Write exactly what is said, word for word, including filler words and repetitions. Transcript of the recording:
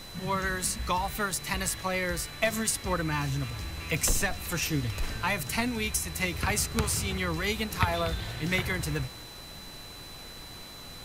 Skateboarders, golfers, tennis players, every sport imaginable, except for shooting. I have ten weeks to take high school senior Reagan Tyler and make her into the